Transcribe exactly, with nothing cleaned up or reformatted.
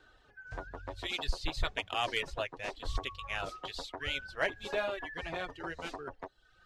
So you just see something obvious like that just sticking out, it just screams, write me down, you're gonna have to remember